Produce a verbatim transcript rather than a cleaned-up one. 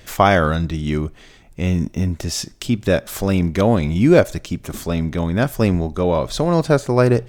fire unto you. And, and to keep that flame going, you have to keep the flame going. That flame will go out. If someone else has to light it,